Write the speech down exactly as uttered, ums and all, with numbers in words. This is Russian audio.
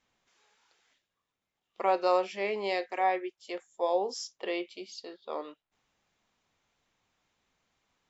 продолжение гравити фолз третий сезон